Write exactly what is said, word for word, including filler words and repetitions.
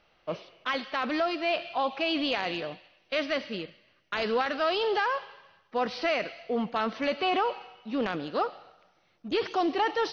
al tabloide OK Diario, es decir, a Eduardo Inda por ser un panfletero y un amigo. Diez contratos